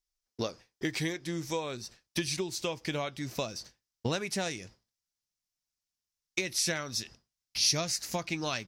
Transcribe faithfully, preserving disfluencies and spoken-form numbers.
Look, it can't do fuzz. Digital stuff cannot do fuzz. Let me tell you, it sounds just fucking like